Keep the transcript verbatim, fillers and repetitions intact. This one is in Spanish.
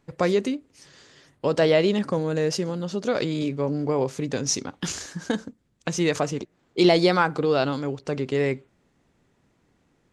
espagueti o tallarines, como le decimos nosotros, y con un huevo frito encima. Así de fácil. Y la yema cruda, ¿no? Me gusta que quede.